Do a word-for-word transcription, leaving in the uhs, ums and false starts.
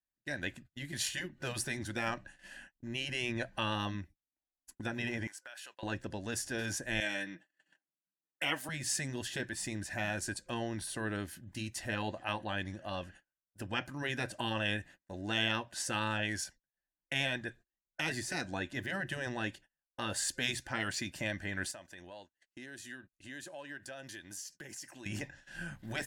again, they can, you can shoot those things without needing um without needing anything special, but like the ballistas, and every single ship, it seems, has its own sort of detailed outlining of the weaponry that's on it, the layout, size, and as you said, like if you're doing like a space piracy campaign or something, well, here's your here's all your dungeons basically with